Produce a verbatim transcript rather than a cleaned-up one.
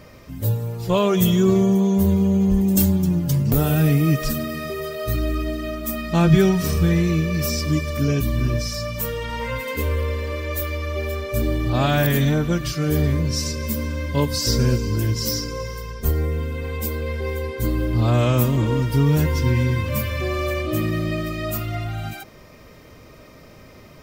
For you, light of your face with gladness, I have a trace of sadness. How do I tell?